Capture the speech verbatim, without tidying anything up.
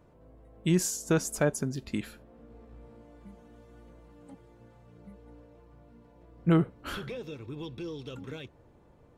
Ist das zeitsensitiv? Nö.